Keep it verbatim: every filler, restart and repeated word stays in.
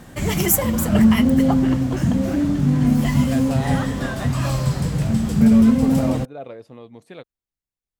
Pero los portadores de la red son los murciélagos.